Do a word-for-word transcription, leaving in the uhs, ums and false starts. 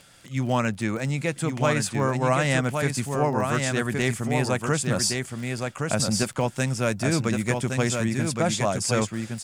you want to do, and you get to a place where, where I am at fifty-four, where virtually every day for me is like Christmas. Every day for me is like Christmas. I have some difficult things that I do, but you get to a place where you can specialize. So